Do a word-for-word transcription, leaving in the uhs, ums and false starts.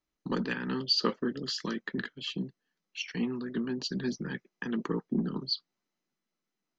Modano suffered a slight concussion, strained ligaments in his neck and a broken nose.